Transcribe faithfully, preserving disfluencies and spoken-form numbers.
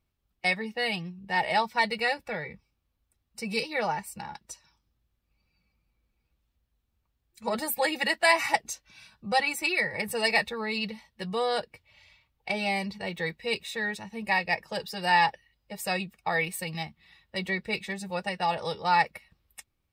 everything that elf had to go through to get here last night. We'll just leave it at that. But he's here. And so they got to read the book and they drew pictures. I think I got clips of that. If so, you've already seen it. They drew pictures of what they thought it looked like.